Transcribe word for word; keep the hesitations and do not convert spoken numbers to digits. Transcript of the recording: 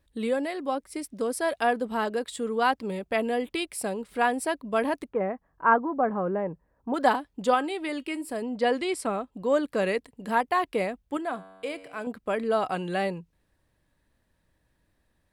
Lionel बौक्सिस दोसर अर्धभागक शुरुआतमे पेनल्टीक सङ्ग फ्रांसक बढ़तकेँ आगू बढ़ौलनि मुदा जॉनी विल्किंसन जल्दीसँ गोल करैत घाटाकेँ पुनः एक अङ्क पर लऽ अनलनि।